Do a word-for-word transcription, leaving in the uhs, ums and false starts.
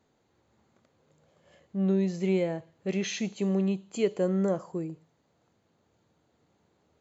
ну и зря решить иммунитета нахуй